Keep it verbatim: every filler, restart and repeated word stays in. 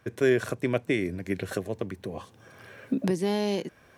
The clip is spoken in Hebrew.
את חתימתי, נגיד, לחברות הביטוח. וזה